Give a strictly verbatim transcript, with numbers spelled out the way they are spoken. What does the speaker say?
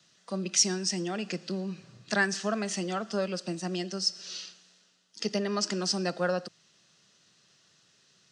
convicción, Señor, y que tú transformes, Señor, todos los pensamientos que tenemos que no son de acuerdo a tu